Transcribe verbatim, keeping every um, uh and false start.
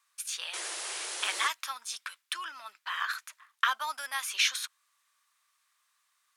Elle attendit que tout le monde parte, abandonna ses chaussons